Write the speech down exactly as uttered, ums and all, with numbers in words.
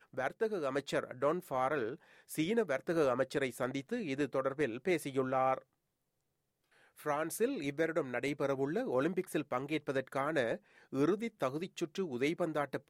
வர்த்தக அமைச்சர் டான் ஃபாரல் சீன வர்த்தக அமைச்சரை சந்தித்து இது தொடர்பில் பேசியுள்ளார். பிரான்சில் இவ்வருடம் நடைபெறவுள்ள ஒலிம்பிக்ஸில் பங்கேற்பதற்கான இறுதி தகுதிச் சுற்று உதைபந்தாட்ட